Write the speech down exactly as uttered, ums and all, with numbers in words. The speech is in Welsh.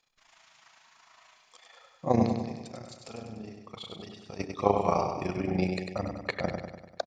Ond nid at drefnu gwasanaethau gofal yw'r unig amcan.